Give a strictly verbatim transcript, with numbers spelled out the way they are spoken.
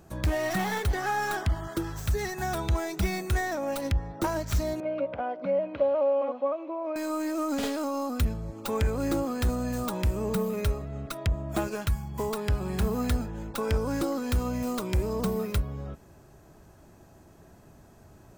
penda, sina mwinginewe, acheni ajendo kwangu yu yu yu yu yu yu yu yu yu yu aga yu yu yu yu yu yu yu yu yu.